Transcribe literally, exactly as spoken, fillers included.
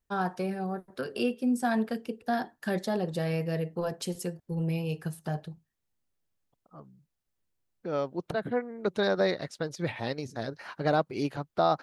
आते हैं, और तो एक इंसान का कितना खर्चा लग जाए अगर वो अच्छे से घूमे एक हफ्ता तो। अब, अ, उत्तराखंड उतना ज्यादा एक्सपेंसिव है नहीं शायद। अगर आप एक हफ्ता